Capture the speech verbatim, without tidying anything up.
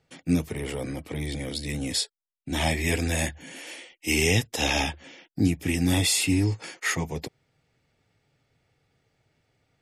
— напряженно произнес Денис. «Наверное, и это не приносил», — шепотом